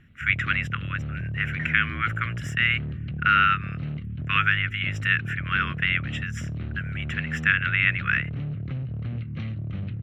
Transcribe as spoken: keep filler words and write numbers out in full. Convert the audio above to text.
three twenty is not always on every camera I've come to see, um, but I've only ever used it through my R V, which is me to an externally anyway.